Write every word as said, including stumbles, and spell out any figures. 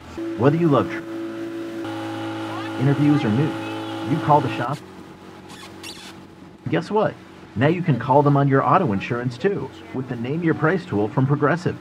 Whether you love tr- interviews or news, you call the shots. Guess what? Now you can call them on your auto insurance too with the Name Your Price tool from Progressive.